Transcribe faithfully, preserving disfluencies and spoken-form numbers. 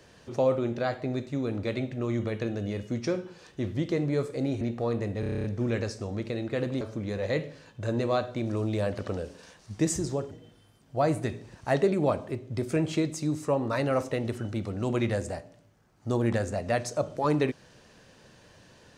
Look forward to interacting with you and getting to know you better in the near future. If we can be of any, any point, then do let us know. Make an incredibly full year ahead. Dhanyavad Team Lonely Entrepreneur. This is what, why is that? I'll tell you what, it differentiates you from nine out of ten different people. Nobody does that. Nobody does that. That's a point that